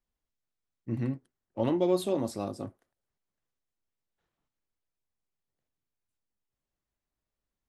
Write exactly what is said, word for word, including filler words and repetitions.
Hı hı. Onun babası olması lazım.